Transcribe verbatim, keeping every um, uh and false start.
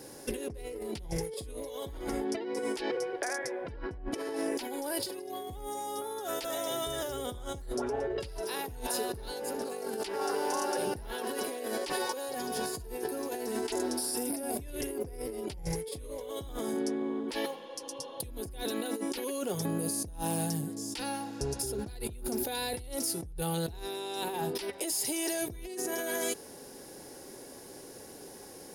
Debating on what you want. On what you want. I hate to contemplate and complicated, but I'm just sick of waiting. Sick of you debating on what you want. You must got another dude on the side. Somebody you confide into, don't lie. Is he the reason?